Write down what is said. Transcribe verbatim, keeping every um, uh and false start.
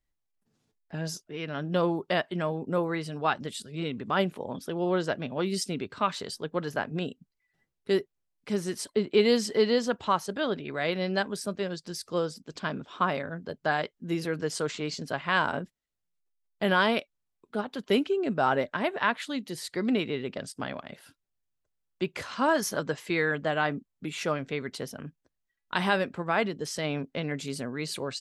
There's, you know, no, uh, you know, no reason why. They're just like, you need to be mindful. It's like, well, what does that mean? Well, you just need to be cautious. Like, what does that mean? Because it's, it, it is, it is a possibility, right? And that was something that was disclosed at the time of hire, that, that these are the associations I have. And I got to thinking about it. I've actually discriminated against my wife because of the fear that I'd be showing favoritism. I haven't provided the same energies and resources